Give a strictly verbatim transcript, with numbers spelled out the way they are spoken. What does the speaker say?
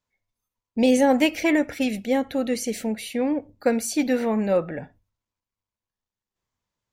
Mais un décret le prive bientôt de ces fonctions, comme ci-devant nobles.